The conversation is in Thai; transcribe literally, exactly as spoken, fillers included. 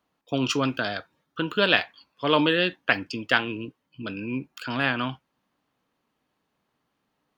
คงชวนแต่เพื่อนๆแหละเพราะเราไม่ได้แต่งจริงจังเหมือนครั้งแรกเนาะ